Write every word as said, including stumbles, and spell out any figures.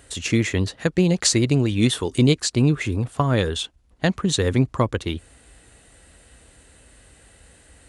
institutions have been exceedingly useful in extinguishing fires and preserving property.